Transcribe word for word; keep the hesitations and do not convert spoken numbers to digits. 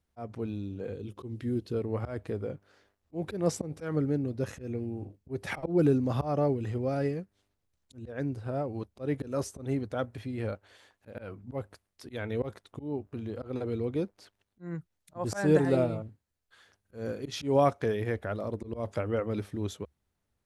والكمبيوتر وهكذا. ممكن أصلا تعمل منه دخل و... وتحول المهارة والهواية اللي عندها والطريقة اللي أصلا هي بتعبي فيها آه، وقت، يعني وقتكو اللي أغلب الوقت امم هو فعلا ده بصير ل حقيقي. آه، إشي واقعي هيك على أرض الواقع، بيعمل فلوس.